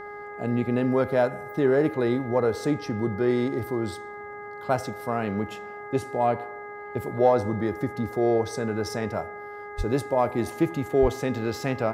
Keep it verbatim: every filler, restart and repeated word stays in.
And you can then work out theoretically what a seat tube would be if it was classic frame, which this bike, if it was, would be a fifty-four centre to centre. So this bike is fifty-four centre to centre